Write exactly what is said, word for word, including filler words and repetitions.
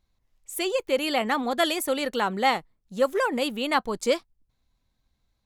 செய்ய தெரியலன்னா முதல்லயே சொல்லிருக்கலாம்ல, எவ்ளோ நெய் வீணா போச்சு.